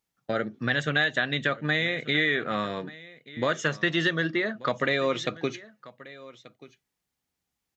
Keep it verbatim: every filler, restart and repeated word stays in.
और मैंने सुना है चांदनी चौक में ये अ, बहुत सस्ती चीजें मिलती है, कपड़े और सब कुछ।